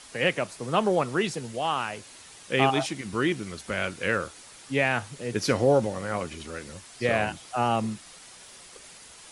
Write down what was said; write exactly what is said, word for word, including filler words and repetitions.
the hiccups. The number one reason why. Hey, at uh, least you can breathe in this bad air. Yeah. It's, it's a horrible on allergies right now. Yeah. So. Um,